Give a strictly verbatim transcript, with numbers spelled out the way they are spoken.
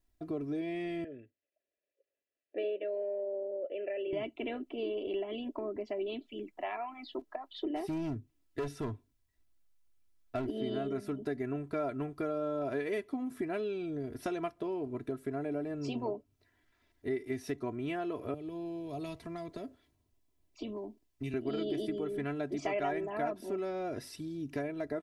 Me acordé. Pero en realidad creo que el alien como que se había infiltrado en su cápsula. Sí, eso. Al y... final resulta que nunca, nunca... Es como un final, sale mal todo, porque al final el alien sí, eh, eh, se comía a, lo, a, lo, a los astronautas. Sí, y recuerdo y, que sí, por el final la tipa cae en cápsula, po. Sí, cae en la cápsula.